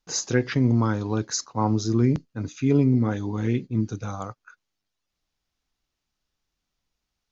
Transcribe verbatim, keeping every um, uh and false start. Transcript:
stretching my legs clumsily and feeling my way in the dark.